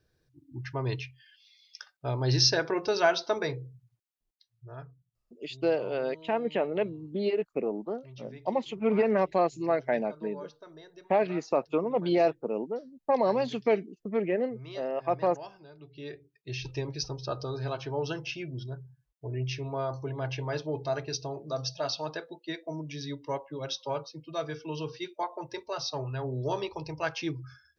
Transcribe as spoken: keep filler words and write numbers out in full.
ultimamente. Uh, mas isso é para outras áreas também. Né? İşte e, kendi kendine bir yeri kırıldı. Ama süpürgenin hatasından kaynaklıydı. Şarj istasyonunda bir yer kırıldı. Tamamen süpür, süpürgenin e, hatası. Menor, né, do que este tema que estamos tratando relativo aos antigos, né? Onde a gente tinha uma polimatia mais voltada à questão da abstração, até porque, como dizia o próprio Aristóteles, tem tudo a ver filosofia com a contemplação, né? O homem contemplativo,